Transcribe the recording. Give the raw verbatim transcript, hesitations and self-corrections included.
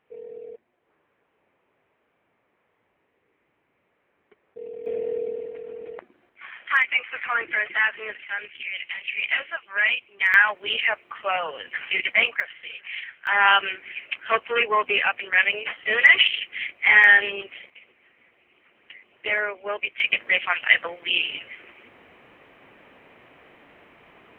Hi, thanks for calling First Avenue Substitute Entry. As of right now, we have closed due to bankruptcy. Um, hopefully we'll be up and running soonish, and there will be ticket refunds, I believe.